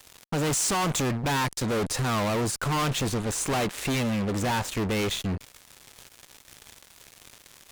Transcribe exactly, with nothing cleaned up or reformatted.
As I sauntered back to the hotel, I was conscious of a slight feeling of exacerbation.